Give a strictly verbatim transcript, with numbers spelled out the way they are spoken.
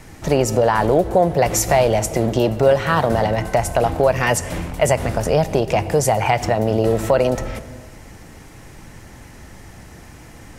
Részből álló komplex fejlesztőgépből három elemet tesztel a kórház. Ezeknek az értéke közel hetven millió forint.